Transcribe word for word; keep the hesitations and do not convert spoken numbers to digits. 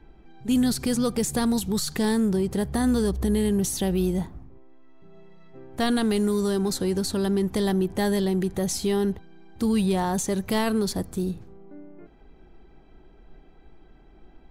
Dinos qué es lo que estamos buscando y tratando de obtener en nuestra vida. Tan a menudo hemos oído solamente la mitad de la invitación tuya a acercarnos a ti.